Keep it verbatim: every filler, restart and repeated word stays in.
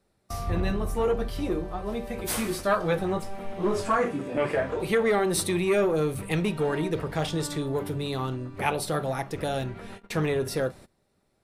And then let's load up a queue. Uh, let me pick a queue to start with, and let's let's try a few things. Okay. Here we are in the studio of M B Gordy, the percussionist who worked with me on Battlestar Galactica and Terminator the Sarah